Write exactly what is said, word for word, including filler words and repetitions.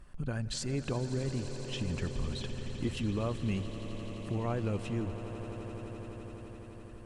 But I'm saved already, she interposed, if you love me, for I love you.